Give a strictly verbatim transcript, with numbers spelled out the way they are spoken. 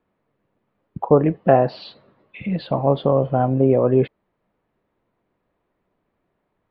Colipas is also a family evolution.